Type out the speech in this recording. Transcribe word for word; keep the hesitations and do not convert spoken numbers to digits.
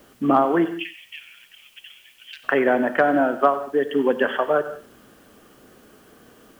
ماوەی قەیرانەکانە زاڵ بێت و وە دەسەڵات